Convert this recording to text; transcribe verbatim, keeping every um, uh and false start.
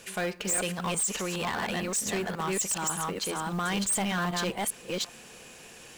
focusing on three elements through the masterclass, which is mindset magic,